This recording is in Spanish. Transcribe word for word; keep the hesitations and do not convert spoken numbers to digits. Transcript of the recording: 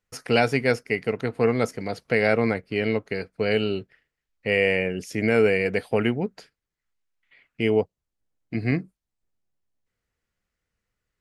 clásicas que creo que fueron las que más pegaron aquí en lo que fue el, el cine de, de Hollywood. Y, bu- ujú.